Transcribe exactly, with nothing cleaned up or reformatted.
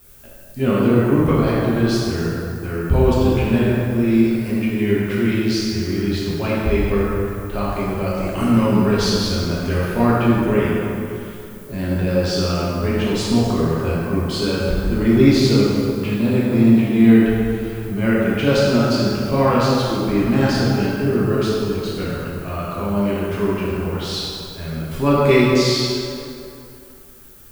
You know, they're a group of activists. They're, they're opposed to genetically engineered trees. They released a white paper talking about the unknown risks and that they're far too great. And as uh, Rachel Smoker of that group said, the release of genetically engineered American chestnuts into forests would be a massive and irreversible experiment, uh, calling it a Trojan horse. And the floodgates